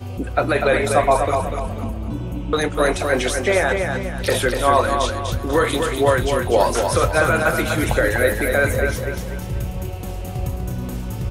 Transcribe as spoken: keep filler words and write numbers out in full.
like letting yourself off. Really important to understand is to acknowledge working towards your goals. So that, that's a huge barrier, and I think that is